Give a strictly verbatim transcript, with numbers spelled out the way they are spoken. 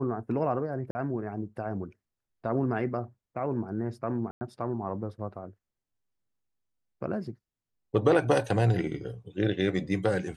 في اللغه العربيه يعني تعامل، يعني التعامل. التعامل مع ايه بقى؟ التعامل مع الناس، التعامل مع نفسه، التعامل مع ربنا سبحانه وتعالى. فلازم. خد بالك بقى كمان ال- غير غياب الدين بقى